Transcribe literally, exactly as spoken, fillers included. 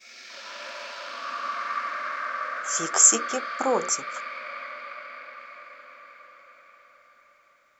фиксики против